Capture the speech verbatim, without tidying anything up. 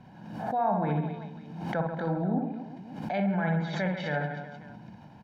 Huawei, Doctor Wu, and Mindstretcher.